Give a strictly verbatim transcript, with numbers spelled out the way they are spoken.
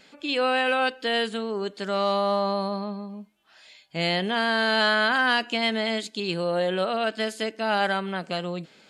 Kiolot zútra. Ena kemes kiholot, eszek áramnak erúgy.